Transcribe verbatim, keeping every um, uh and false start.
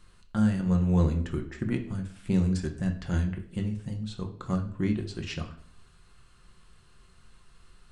I am unwilling to attribute my feelings at that time to anything so concrete as a shock.